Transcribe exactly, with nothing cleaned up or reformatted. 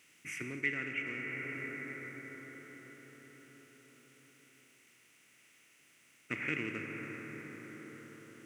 السمان بعيد عليك شوية. طب حلو ده.